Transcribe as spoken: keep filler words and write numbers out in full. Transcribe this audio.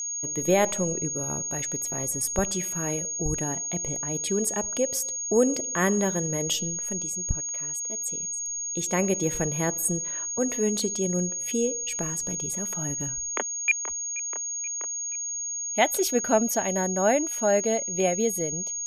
eine Bewertung über beispielsweise Spotify oder Apple iTunes abgibst und anderen Menschen von diesem Podcast erzählst. Ich danke dir von Herzen und wünsche dir nun viel Spaß bei dieser Folge. Herzlich willkommen zu einer neuen Folge Wer wir sind.